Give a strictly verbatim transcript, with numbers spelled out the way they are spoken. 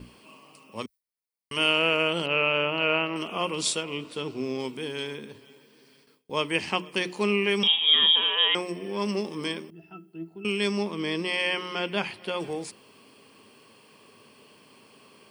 وما أرسلته به وبحق كل ومؤمن بحق كل مؤمن مدحته